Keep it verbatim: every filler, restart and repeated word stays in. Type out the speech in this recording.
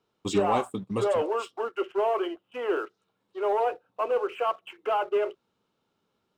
Was your yeah, wife? Must no, we're we're defrauding Sears. You know what? I'll never shop at your goddamn